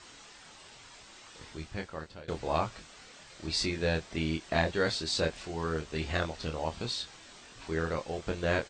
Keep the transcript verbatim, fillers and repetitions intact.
If we pick our title block, we see that the address is set for the Hamilton office. If we were to open that